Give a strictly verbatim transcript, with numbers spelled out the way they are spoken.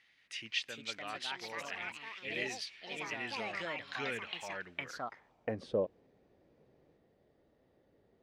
teach them teach the them gospel. The gospel. And it, it is it is, it is a good, good hard work. And so, and so